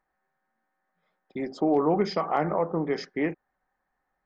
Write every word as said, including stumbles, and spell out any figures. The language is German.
Die zoologische Einordnung der Spezies